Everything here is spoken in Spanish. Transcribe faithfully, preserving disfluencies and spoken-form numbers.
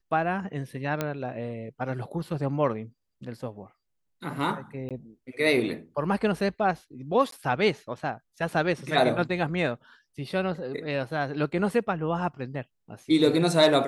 para enseñar la- eh, para los cursos de onboarding del software. O sea Ajá, que increíble. por más que no sepas, vos sabés, o sea, ya sabés, o sea que no Claro. tengas miedo. Si yo no sé, Eh, eh, o sea, lo que no sepas lo vas a aprender. Así Y lo que que no sabes lo